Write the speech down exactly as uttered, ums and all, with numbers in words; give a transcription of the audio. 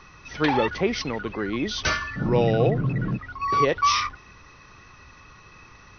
three rotational degrees, roll, pitch,